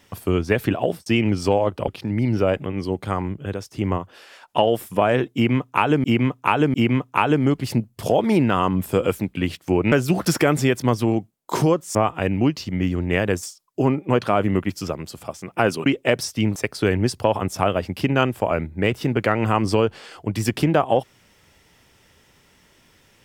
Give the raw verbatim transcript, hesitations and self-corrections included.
für sehr viel Aufsehen gesorgt. Auch in Meme-Seiten und so kam äh, das Thema auf, weil eben alle, eben alle, eben alle möglichen Prominamen veröffentlicht wurden. Versucht das Ganze jetzt mal so kurz, war ein Multimillionär, der ist und neutral wie möglich zusammenzufassen. Also, wie Epstein sexuellen Missbrauch an zahlreichen Kindern, vor allem Mädchen, begangen haben soll und diese Kinder auch